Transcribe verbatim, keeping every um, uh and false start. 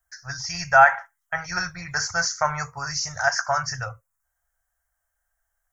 will see that and you will be dismissed from your position as councillor.